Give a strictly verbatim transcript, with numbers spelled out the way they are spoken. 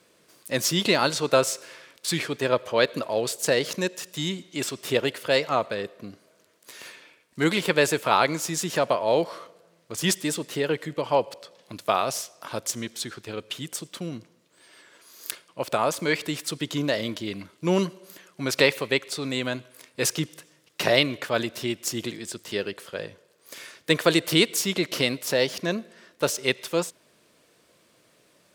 Ein Siegel also, das Psychotherapeuten auszeichnet, die esoterikfrei arbeiten. Möglicherweise fragen Sie sich aber auch, was ist Esoterik überhaupt und was hat sie mit Psychotherapie zu tun? Auf das möchte ich zu Beginn eingehen. Nun, um es gleich vorwegzunehmen, es gibt kein Qualitätssiegel esoterikfrei. Denn Qualitätssiegel kennzeichnen, dass etwas